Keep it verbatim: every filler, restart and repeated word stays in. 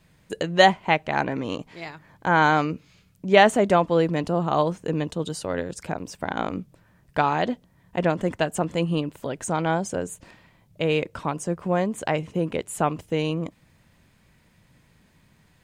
the heck out of me. Yeah. Um, yes, I don't believe mental health and mental disorders comes from God. I don't think that's something he inflicts on us as a consequence. I think it's something